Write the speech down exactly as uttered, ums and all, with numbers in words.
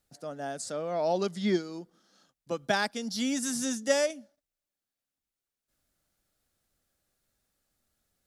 on that, so are all of you. But back in Jesus' day,